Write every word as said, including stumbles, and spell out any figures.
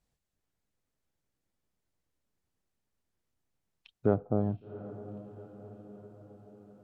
Ya está bien.